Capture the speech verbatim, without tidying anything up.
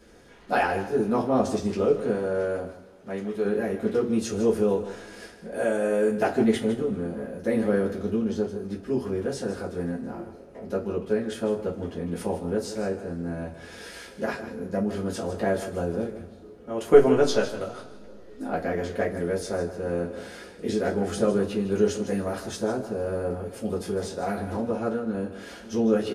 Nou ja, het, nogmaals, het is niet leuk. Uh, maar je, moet, uh, ja, je kunt ook niet zo heel veel, uh, daar kun je niks mee doen. Uh, het enige wat je wat je kunt doen is dat die ploeg weer wedstrijden gaat winnen. Nou, dat moet op het trainingsveld, dat moet in de volgende wedstrijd. En uh, ja, daar moeten we met z'n allen keihard voor blijven werken. Nou, wat vond je van de wedstrijd vandaag? Nou, kijk, als je kijkt naar de wedstrijd, uh, is het eigenlijk onvoorstelbaar dat je in de rust met één achter staat. Uh, ik vond dat we de wedstrijd aardig in handen hadden, uh, zonder dat je